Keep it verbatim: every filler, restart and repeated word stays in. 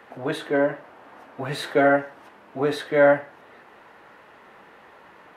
whisker, whisker, whisker.